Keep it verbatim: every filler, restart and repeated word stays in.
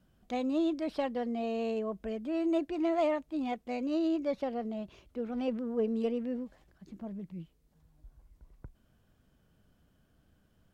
Tenir de chardonnay auprès d'une épine verte, il y a tenir de chardonnay. Tournez-vous et mirez-vous. Quand c'est pas le but.